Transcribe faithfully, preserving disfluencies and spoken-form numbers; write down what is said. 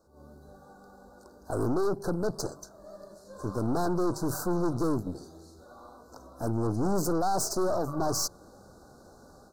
I remain committed to the mandate you freely gave me and will use the last year of my